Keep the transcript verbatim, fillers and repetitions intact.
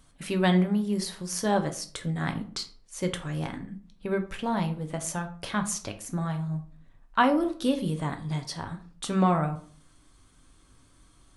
If you render me useful service tonight, citoyenne, he replied with a sarcastic smile, I will give you that letter tomorrow.